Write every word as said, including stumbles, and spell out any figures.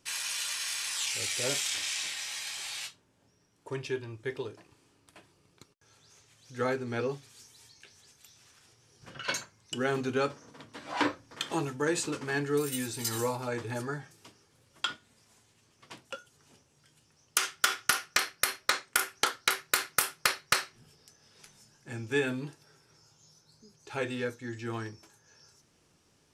Like that. Quench it and pickle it. Dry the metal. Round it up on a bracelet mandrel using a rawhide hammer. And then tidy up your join.